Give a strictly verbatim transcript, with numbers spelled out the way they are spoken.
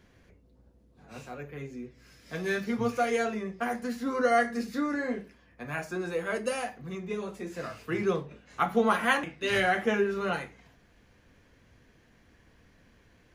That's how they're crazy. And then people start yelling, act the shooter, act the shooter. And as soon as they heard that, me and Diego tasted our freedom. I put my hand right there. I could have just went like,